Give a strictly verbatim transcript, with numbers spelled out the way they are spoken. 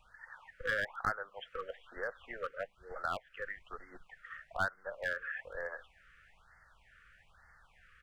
على المستوى السياسي والأمني والعسكري تريد أن